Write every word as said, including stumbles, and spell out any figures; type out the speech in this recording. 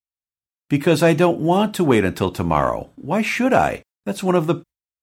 Because I don't want to wait until tomorrow. Why should I? That's one of the